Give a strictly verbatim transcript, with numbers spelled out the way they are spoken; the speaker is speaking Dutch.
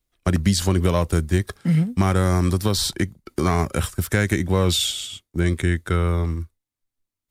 Maar die beats vond ik wel altijd dik. Mm-hmm. Maar um, dat was, ik, nou echt even kijken, ik was denk ik um,